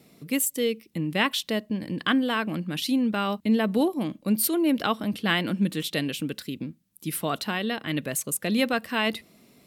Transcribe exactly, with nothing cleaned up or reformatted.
Logistik, in Werkstätten, in Anlagen- und Maschinenbau, in Laboren und zunehmend auch in kleinen und mittelständischen Betrieben. Die Vorteile: eine bessere Skalierbarkeit,